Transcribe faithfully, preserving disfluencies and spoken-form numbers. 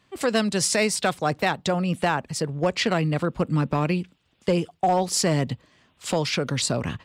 For them to say stuff like that, don't eat that. I said, what should I never put in my body? They all said full sugar soda.